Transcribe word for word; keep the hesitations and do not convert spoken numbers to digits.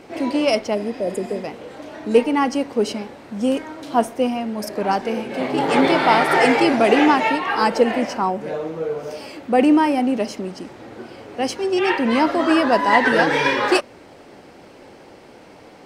क्योंकि ये H I V positive हैं, लेकिन आज ये खुश हैं, ये हंसते हैं, मुस्कुराते हैं, क्योंकि इनके पास इनकी बड़ी माँ की आंचल की छाँव है। बड़ी माँ यानी रश्मि जी। रश्मि जी ने दुनिया को भी ये बता दिया कि